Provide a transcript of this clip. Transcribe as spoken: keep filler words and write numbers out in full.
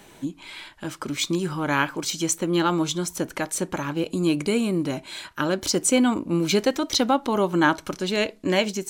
v Krušných horách. Určitě jste měla možnost setkat se právě i někde jinde, ale přeci jenom můžete to třeba porovnat, protože ne vždycky